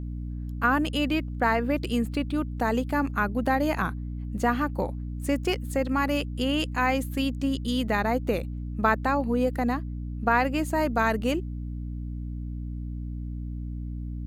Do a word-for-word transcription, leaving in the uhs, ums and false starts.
ᱟᱱᱮᱰᱮᱰ private institute ᱛᱟᱞᱤᱠᱟᱢ ᱟᱹᱜᱩ ᱫᱟᱲᱮᱭᱟᱜᱼᱟ ᱡᱟᱦᱟᱠᱚ ᱥᱮᱪᱮᱫ ᱥᱮᱨᱢᱟᱨᱮ ᱮ ᱟᱭ ᱥᱤ ᱴᱤ ᱤ ᱫᱟᱨᱟᱭᱛᱮ ᱵᱟᱛᱟᱣ ᱦᱩᱭ ᱟᱠᱟᱱᱟ ᱵᱟᱨᱜᱮᱥᱟᱭ ᱵᱟᱨᱜᱮᱞ